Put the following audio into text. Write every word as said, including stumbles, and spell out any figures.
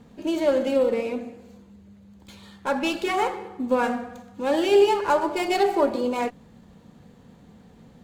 इतनी जल्दी हो रही है। अब ये क्या है, वन वन ले लिया, अब वो क्या कह रहा है फोर्टीन ऐड